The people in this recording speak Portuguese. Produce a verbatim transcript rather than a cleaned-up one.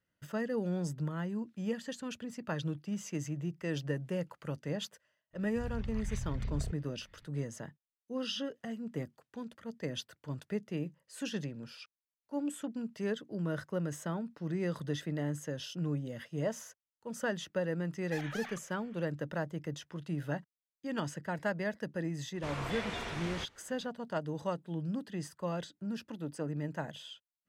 Feira onze de maio, e estas são as principais notícias e dicas da DECO Proteste, a maior organização de consumidores portuguesa. Hoje, em deco ponto proteste ponto pt, sugerimos como submeter uma reclamação por erro das finanças no I R S, conselhos para manter a hidratação durante a prática desportiva e a nossa carta aberta para exigir ao governo português que seja adotado o rótulo Nutri-Score nos produtos alimentares.